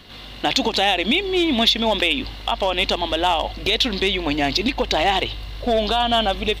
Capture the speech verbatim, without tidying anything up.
Na tuko tayari, mimi Mheshimiwa Mbeyu, hapa wanaita mama lao, Gertrude Mbeyu Mwenyanji, niko tayari kuungana na vile